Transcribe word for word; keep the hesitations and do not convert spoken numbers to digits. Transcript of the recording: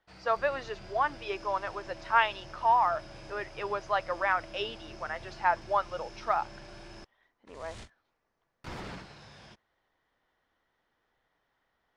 So if it was just one vehicle and it was a tiny car, it, would, it was like around eighty when I just had one little truck. Anyway.